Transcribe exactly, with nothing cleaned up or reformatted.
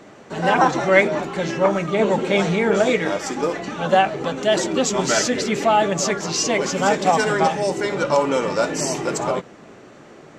And that was great because Roman Gabriel came here later. But that, but that's this was sixty-five and sixty-six, and I'm talking about. Oh no, no, that's that's coming.